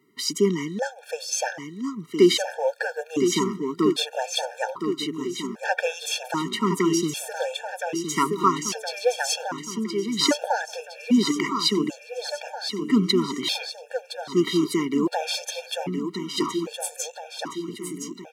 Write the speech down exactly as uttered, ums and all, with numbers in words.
时间来浪费一下，来浪费对生活各个面向都至关重要，都至关重要。它可以启发创造性思维，强化心智韧性，心智韧性，深化对日的感受力。更重要的是，你可以在留白时间中留白时间找回自己。